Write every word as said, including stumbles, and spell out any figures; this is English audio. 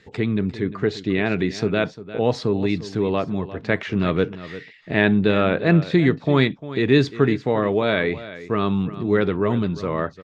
kingdom to Christianity. So that also leads to a lot more protection of it. And uh, and to your point, it is pretty far away from where the Romans are.